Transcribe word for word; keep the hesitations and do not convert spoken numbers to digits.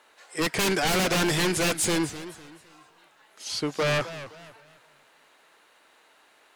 Ihr könnt alle dann hinsetzen. Super.